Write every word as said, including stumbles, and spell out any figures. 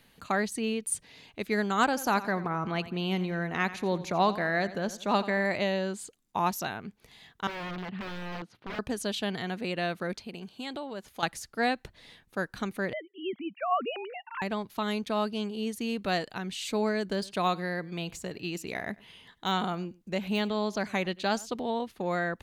car seats. If you're not a soccer mom like me and you're an actual jogger, this jogger is awesome. Um, it has four position innovative rotating handle with flex grip for comfort and easy jogging. I don't find jogging easy, but I'm sure this jogger makes it easier. Um, the handles are height adjustable for